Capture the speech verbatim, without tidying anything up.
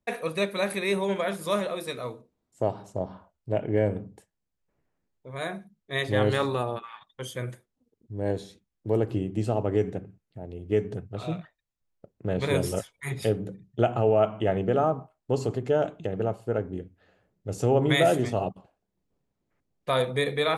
قلت لك في الاخر ايه، هو ما بقاش ظاهر قوي زي الاول. صح صح، لا جامد. تمام ماشي يا عم، ماشي. يلا خش انت. ماشي، بقول لك ايه، دي صعبة جدا يعني جدا، ماشي. آه، ماشي ربنا يلا. يستر ماشي. ابدأ. لا هو يعني بيلعب، بص هو كده كده يعني بيلعب في فرقة كبيرة، بس هو مين بقى، ماشي دي ماشي. صعبة. طيب بي- بيلعب